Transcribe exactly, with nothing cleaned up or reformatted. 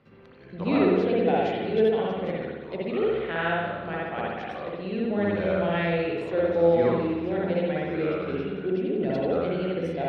You, think about it, you as an entrepreneur, if you didn't have my podcast, if you weren't in my circle, if you weren't getting my free education, would you know any of the stuff